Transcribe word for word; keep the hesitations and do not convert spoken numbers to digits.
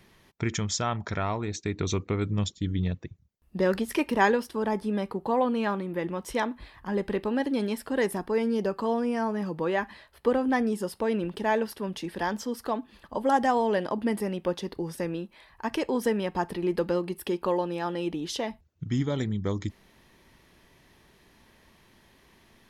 pričom sám král je z tejto zodpovednosti vyňatý. Belgické kráľovstvo radíme ku koloniálnym veľmociam, ale pre pomerne neskoré zapojenie do koloniálneho boja v porovnaní so Spojeným kráľovstvom či Francúzskom ovládalo len obmedzený počet území. Aké územia patrili do belgickej koloniálnej ríše? Bývalými Belgi...